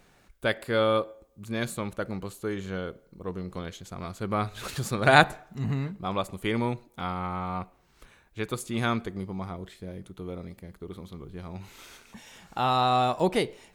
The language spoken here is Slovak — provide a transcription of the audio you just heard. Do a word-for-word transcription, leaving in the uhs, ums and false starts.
Tak uh, dnes som v takom postoji, že robím konečne sám na seba, čo som rád. Mm-hmm. Mám vlastnú firmu a že to stíham, tak mi pomáha určite aj túto Veronika, ktorú som som dotiahol. Uh, OK,